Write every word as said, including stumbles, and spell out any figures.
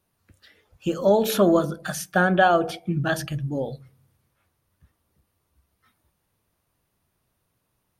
He also was a standout in basketball.